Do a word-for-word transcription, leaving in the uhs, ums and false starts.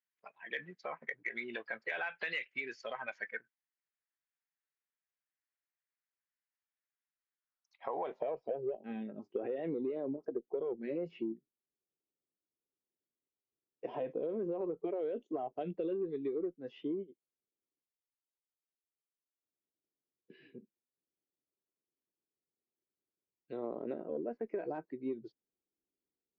فالحاجات دي بصراحة كانت جميلة، وكان في ألعاب تانية كتير الصراحة أنا فاكرها. هو الفاول خلاص بقى، اصل هيعمل ايه؟ واخد الكرة وماشي. هيتقمص ياخد الكرة ويطلع، فانت لازم اللي يقوله تمشيه. اه انا والله فاكر العاب كتير بس.